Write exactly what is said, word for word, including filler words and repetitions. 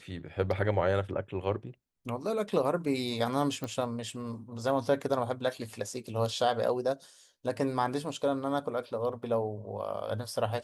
في بحب حاجة معينة في الأكل الغربي؟ والله الاكل الغربي يعني انا مش مش مش م- زي ما قلت لك كده، انا بحب الاكل الكلاسيكي اللي هو الشعبي قوي ده. لكن ما عنديش مشكله ان انا اكل اكل غربي لو آه، نفسي رايح